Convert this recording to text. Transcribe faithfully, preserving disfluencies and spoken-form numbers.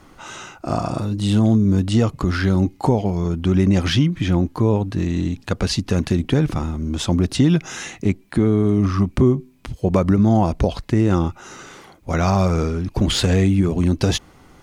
à, disons, me dire que j'ai encore de l'énergie, j'ai encore des capacités intellectuelles, enfin, me semble-t-il, et que je peux probablement apporter un, voilà, euh, conseil, orientation.